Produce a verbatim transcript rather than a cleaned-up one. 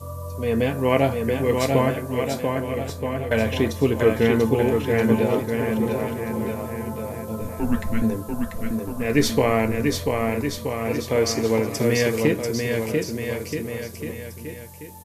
Som är med Rada, är med Work Squad, Work Squad, Work Squad. But actually it's fully programmable, programmable, and now this one, now this one, this one, as opposed to the one in Tamiya kit, Tamiya kit, Tamiya kit, Tamiya kit.